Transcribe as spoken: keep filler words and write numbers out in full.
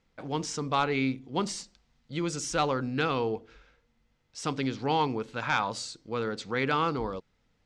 Once somebody, once you as a seller know something is wrong with the house, whether it's radon or